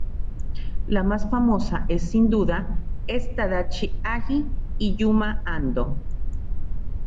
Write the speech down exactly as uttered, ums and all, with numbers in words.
La más famosa es sin duda es Tadashi Agi y Yuma Ando.